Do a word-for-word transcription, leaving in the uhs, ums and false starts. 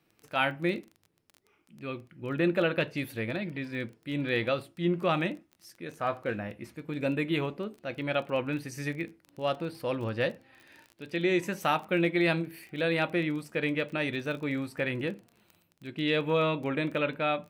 Card में जो golden colour का चिप्स रहेगा ना, एक पिन रहेगा, उस पिन को हमें इसके साफ़ करना है। इस पर कुछ गंदगी हो तो, ताकि मेरा प्रॉब्लम इसी से हुआ तो सॉल्व हो जाए। तो चलिए इसे साफ़ करने के लिए हम फिलहाल यहाँ पे यूज़ करेंगे अपना इरेज़र को यूज़ करेंगे, जो कि ये वो गोल्डन कलर का